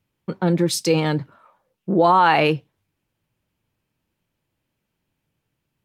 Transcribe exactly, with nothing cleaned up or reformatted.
understand why